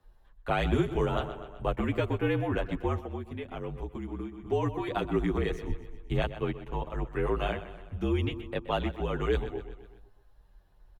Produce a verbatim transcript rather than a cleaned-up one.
কাইলৈ পৰা বাতৰি কাকতৰে মোৰ ৰাতিপুৱাৰ সময়খিনি আৰম্ভ কৰিবলৈ বৰকৈ আগ্ৰহী হৈ আছো। ইয়াত তথ্য আৰু প্ৰেৰণাৰ দৈনিক এপালি পোৱাৰ দৰে হ'ব।